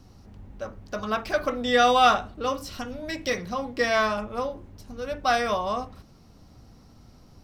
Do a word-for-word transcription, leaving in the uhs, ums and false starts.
แต่แต่มันรับแค่คนเดียวอะแล้วฉันไม่เก่งเท่าแกแล้วฉันจะได้ไปหรอ